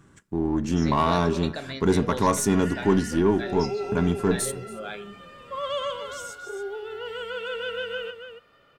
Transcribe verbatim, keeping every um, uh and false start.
tipo, de imagem. Por exemplo, aquela cena do Coliseu, pô, pra mim foi absurdo.